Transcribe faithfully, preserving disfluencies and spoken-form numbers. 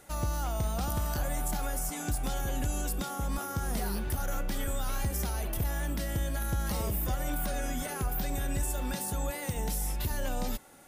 Every time I see you smile, I lose my mind. Yeah, caught up in your eyes, I can't deny. I'm falling for you, yeah, I think I need some S O S. Hello,